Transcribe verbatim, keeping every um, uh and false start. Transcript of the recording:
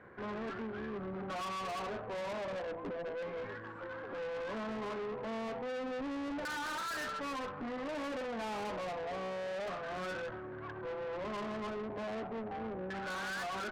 মদিনার পথে ওই মদিনার পথে আমার ওই মদিনার